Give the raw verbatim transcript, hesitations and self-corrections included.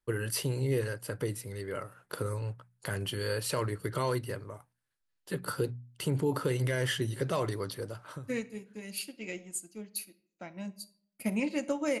或者是轻音乐在背景里边儿，可能感觉效率会高一点吧。这和听播客应该是一个道理，我觉得。对对对，是这个意思，就是去，反正肯定是都会。